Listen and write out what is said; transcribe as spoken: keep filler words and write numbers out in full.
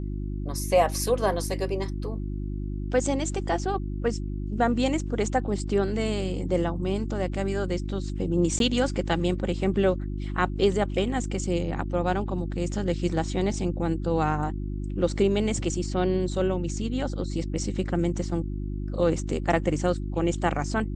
no sé, absurda, no sé qué opinas tú. Pues en este caso, pues también es por esta cuestión de, del aumento de que ha habido de estos feminicidios, que también, por ejemplo, a, es de apenas que se aprobaron como que estas legislaciones en cuanto a los crímenes, que si son solo homicidios o si específicamente son o este, caracterizados con esta razón.